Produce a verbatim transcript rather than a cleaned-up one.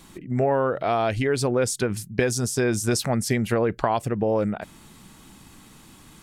more, uh, here's a list of businesses. This one seems really profitable. And